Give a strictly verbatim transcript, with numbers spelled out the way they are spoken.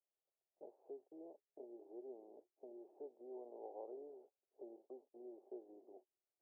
Asagni yezrin, yusa-d yiwen n uɣrib, yewwi-d yiwet ad ilu.